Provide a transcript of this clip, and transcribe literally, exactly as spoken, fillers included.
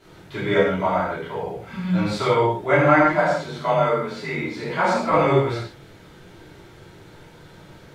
to be undermined at all. Mm-hmm. And so when Lancaster's gone overseas, it hasn't gone overseas